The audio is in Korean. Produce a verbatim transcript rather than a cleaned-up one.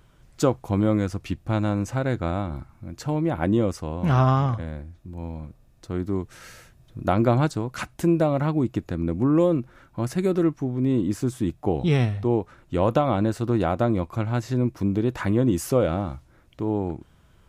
직접 거명해서 비판한 사례가 처음이 아니어서 아. 예, 뭐 저희도 난감하죠. 같은 당을 하고 있기 때문에 물론 어, 새겨들 부분이 있을 수 있고 예. 또 여당 안에서도 야당 역할을 하시는 분들이 당연히 있어야 또